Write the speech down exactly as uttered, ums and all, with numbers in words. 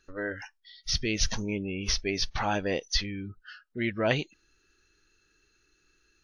space community space private to read write.